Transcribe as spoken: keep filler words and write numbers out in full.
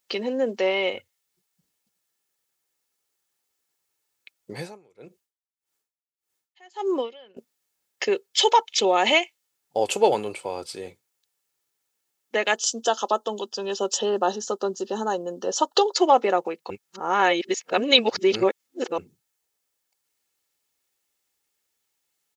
긴 했는데 그럼 해산물은? 해산물은 그 초밥 좋아해? 어, 초밥 완전 좋아하지. 내가 진짜 가봤던 곳 중에서 제일 맛있었던 집이 하나 있는데 석경초밥이라고 있거든. 음. 아, 이 쌈니 뭐지 이거. 음.